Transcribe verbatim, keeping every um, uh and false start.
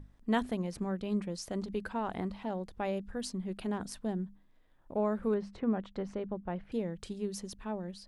Nothing is more dangerous than to be caught and held by a person who cannot swim, or who is too much disabled by fear to use his powers.